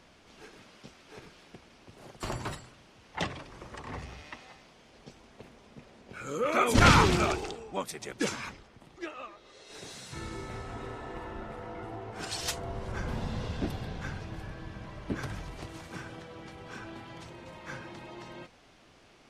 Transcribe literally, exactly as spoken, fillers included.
What did you do?